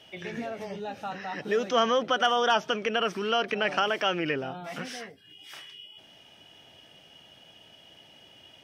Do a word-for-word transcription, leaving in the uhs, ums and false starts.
ले तो हमें पता बा रास्ता में कितना रसगुल्ला और कितना खाना का मिलेला।